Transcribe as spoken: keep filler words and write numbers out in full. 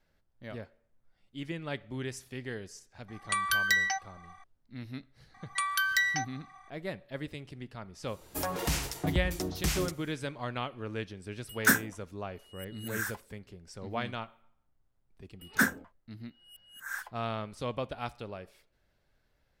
Yeah. yeah. Even like Buddhist figures have become prominent kami. Mm-hmm. Again, everything can be kami. So, again, Shinto and Buddhism are not religions. They're just ways of life, right? Mm-hmm. Ways of thinking. So, mm-hmm. why not? They can be together. Mm-hmm. Um, so, about the afterlife.